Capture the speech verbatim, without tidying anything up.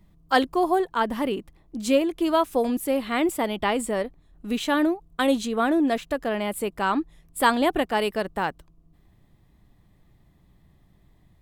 Alcohol आधारित gel किंवा फोमचे hand sanitiser विषाणू आणि जीवाणू नष्ट करण्याचे काम चांगल्या प्रकारे करतात.